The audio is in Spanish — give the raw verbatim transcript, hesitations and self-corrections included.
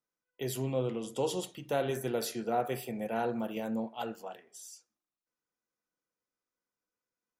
Es uno de los dos hospitales de la ciudad de General Mariano Álvarez.